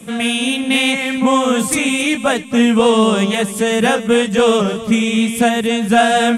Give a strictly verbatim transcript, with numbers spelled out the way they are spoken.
मीने मुसीबत वो यसरब जो थी सरज़मीं